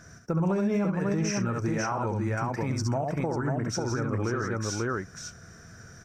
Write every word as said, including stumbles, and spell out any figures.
The Millennium edition of the album contains multiple remixes in the lyrics.